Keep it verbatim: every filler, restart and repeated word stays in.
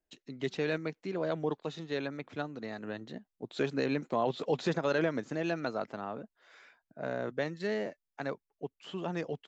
Geç evlenmek değil, bayağı moruklaşınca evlenmek falandır yani bence. otuz yaşında evlenmek mi? otuz, otuz yaşına kadar evlenmediysen evlenme zaten abi. Ee, bence hani otuz hani